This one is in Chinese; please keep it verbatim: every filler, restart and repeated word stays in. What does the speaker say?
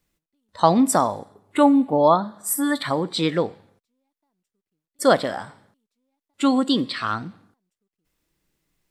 同走中国丝绸之路。作者：朱定长。